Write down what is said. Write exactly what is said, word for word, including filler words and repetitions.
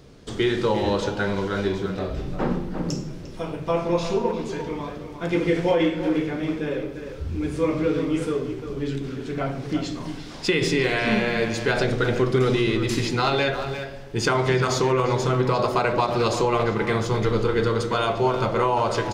Spirito se ottengono grandi risultati. Farne parte l'assolo non sei trovato, anche perché poi unicamente mezz'ora prima dell'inizio dovevi giocare con Fish, no? Sì, sì, eh, dispiace anche per l'infortunio di, di Fischnalle. Diciamo che da solo non sono abituato a fare parte da solo, anche perché non sono un giocatore che gioca a spalle alla porta, però c'è